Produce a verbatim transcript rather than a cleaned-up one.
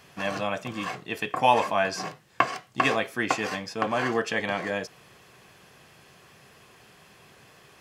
on Amazon. I think you, if it qualifies, you get like free shipping, so it might be worth checking out, guys.